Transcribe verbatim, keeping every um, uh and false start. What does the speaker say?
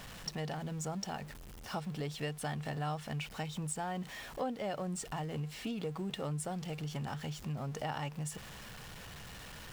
mit einem Sonntag. Hoffentlich wird sein Verlauf entsprechend sein und er uns allen viele gute und sonntägliche Nachrichten und Ereignisse